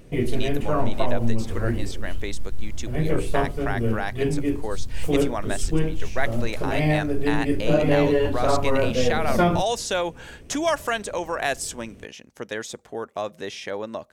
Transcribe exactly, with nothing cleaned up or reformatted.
If you need the more immediate updates, Twitter, Instagram, Facebook, YouTube, we are at Cracked Rackets, of course. If you want to message me directly, I am at A L Ruskin. A shout out also to our friends over at Swing Vision for their support of this show. And look,